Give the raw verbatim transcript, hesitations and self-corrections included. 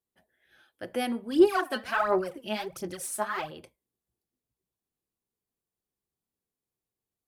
But then we have the power within to decide